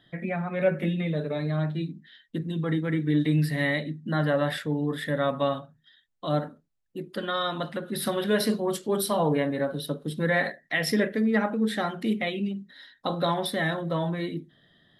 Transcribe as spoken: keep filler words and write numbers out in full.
But यहाँ मेरा दिल नहीं लग रहा। यहाँ की इतनी बड़ी बड़ी बिल्डिंग्स हैं, इतना ज्यादा शोर शराबा, और इतना मतलब कि समझ लो ऐसे होच पोच सा हो गया मेरा तो सब कुछ। मेरा ऐसे लगता है कि यहाँ पे कुछ शांति है ही नहीं। अब गाँव से आया हूँ, गाँव में